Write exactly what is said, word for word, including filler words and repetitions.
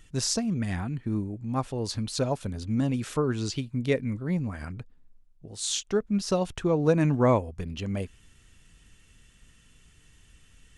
The same man who muffles himself in as many furs as he can get in Greenland will strip himself to a linen robe in Jamaica.